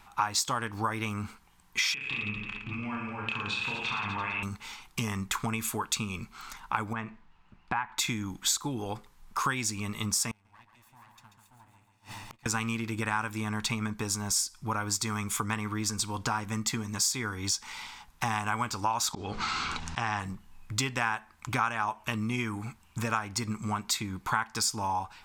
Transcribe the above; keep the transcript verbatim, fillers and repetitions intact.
I started writing, shifting more and more towards full-time writing in twenty fourteen. I went back to school, crazy and insane, right before I turned forty, because I needed to get out of the entertainment business, what I was doing for many reasons we'll dive into in this series. And I went to law school and did that, got out, and knew that I didn't want to practice law